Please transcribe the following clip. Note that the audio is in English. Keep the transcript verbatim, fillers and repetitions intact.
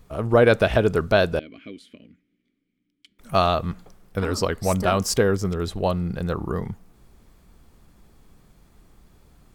uh, right at the head of their bed, they have a house phone. Um, and there's like one Still. downstairs and there's one in their room.